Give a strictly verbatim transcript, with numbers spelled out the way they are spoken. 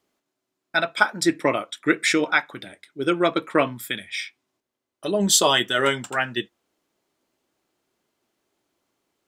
and a patented product, Gripsure Aquadeck, with a rubber crumb finish, alongside their own branded